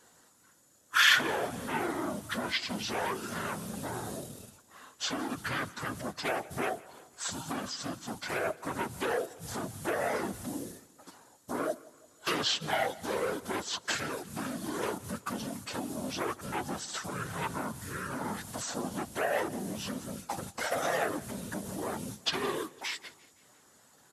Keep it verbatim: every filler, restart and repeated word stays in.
shall know just as I am known. So the good people talk about, for this if we're talking about the Bible. Well, it's not that, that can't be that, because until it was like another three hundred years before the Bible was even compiled into one text.